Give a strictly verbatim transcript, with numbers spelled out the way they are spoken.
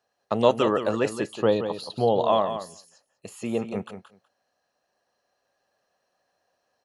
Another illicit trade of small arms is seen in